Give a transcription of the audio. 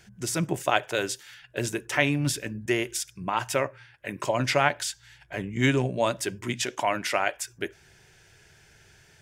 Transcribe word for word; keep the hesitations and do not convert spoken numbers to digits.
The simple fact is, is that times and dates matter in contracts, and you don't want to breach a contract because